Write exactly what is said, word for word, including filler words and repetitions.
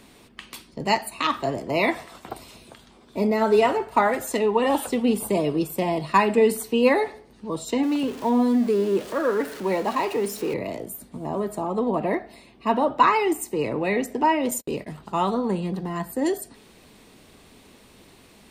So that's half of it there. And now the other part, so what else did we say? We said hydrosphere. Well, show me on the Earth where the hydrosphere is. Well, it's all the water. How about biosphere? Where's the biosphere? All the land masses.